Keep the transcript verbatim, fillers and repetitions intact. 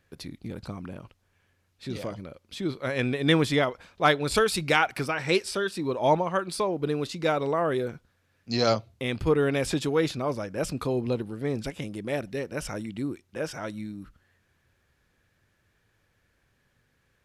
You gotta calm down. She was yeah. fucking up. She was, and and then when she got like when Cersei got, because I hate Cersei with all my heart and soul, but then when she got Ilaria, yeah, and put her in that situation, I was like, that's some cold blooded revenge. I can't get mad at that. That's how you do it. That's how you.